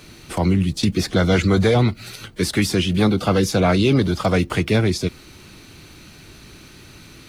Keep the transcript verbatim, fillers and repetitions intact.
Formule du type esclavage moderne, parce qu'il s'agit bien de travail salarié, mais de travail précaire. Et